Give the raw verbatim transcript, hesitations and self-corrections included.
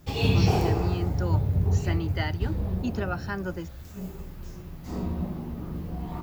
Confinamiento sanitario y trabajando desde